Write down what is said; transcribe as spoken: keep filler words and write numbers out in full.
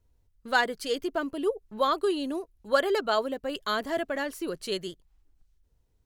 వారు చేతిపంపులు, వాగుఈను, ఒరల బావులపై ఆధారపడాల్సి వచ్చేది.